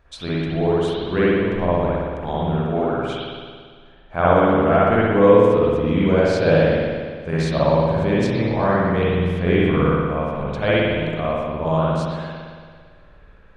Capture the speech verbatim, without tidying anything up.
lead towards the Great Republic on their borders. How in the rapid growth of the U S A, they saw a convincing argument in favor of a tightening of the bonds